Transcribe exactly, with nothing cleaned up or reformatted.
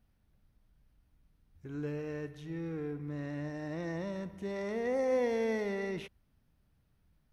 Legge me te